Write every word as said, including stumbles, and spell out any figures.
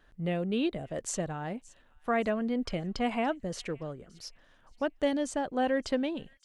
"No need of it," said I, "for I don't intend to have Mister Williams. What then is that letter to me?"